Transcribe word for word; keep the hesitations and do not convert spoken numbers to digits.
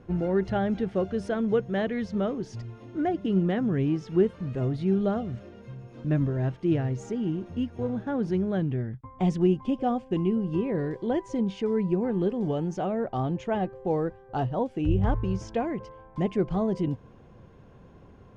More time to focus on what matters most, making memories with those you love. Member F D I C, Equal Housing Lender. As we kick off the new year, let's ensure your little ones are on track for a healthy, happy start. Metropolitan